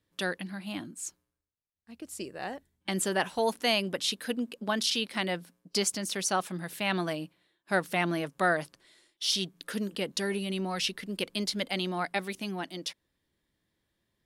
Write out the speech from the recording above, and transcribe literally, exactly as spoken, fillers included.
dirt in her hands. I could see that. And so that whole thing, but she couldn't, once she kind of distanced herself from her family, her family of birth, she couldn't get dirty anymore. She couldn't get intimate anymore. Everything went into